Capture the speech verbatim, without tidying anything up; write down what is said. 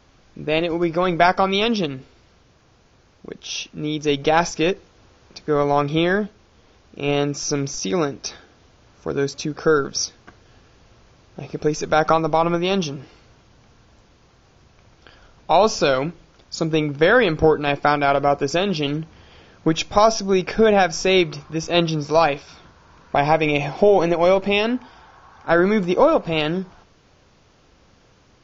then it will be going back on the engine, which needs a gasket to go along here and some sealant for those two curves. I can place it back on the bottom of the engine. Also, something very important I found out about this engine, which possibly could have saved this engine's life by having a hole in the oil pan. I removed the oil pan